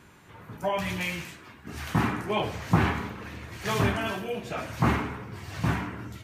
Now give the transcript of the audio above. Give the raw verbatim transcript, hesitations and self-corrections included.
Priming means, well, well the amount of water